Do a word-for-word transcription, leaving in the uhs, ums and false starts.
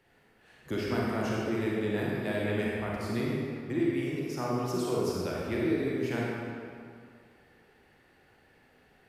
Göçmen karşıtı ilerlenen İlerleme Partisi'nin Breivik'in saldırısı sonrasında yarı yarıya düşen